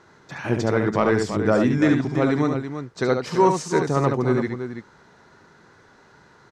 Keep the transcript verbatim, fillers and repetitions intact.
잘 자라길 바라겠습니다. 일일구팔님은 제가 추러스 세트 하나 보내드릴게요.